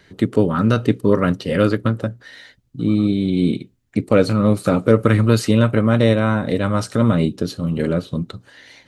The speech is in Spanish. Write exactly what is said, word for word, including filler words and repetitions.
tipo banda, tipo ranchero, ¿se cuenta? Y, y por eso no me gustaba. Pero por ejemplo, sí en la primaria era, era más calmadito, según yo, el asunto.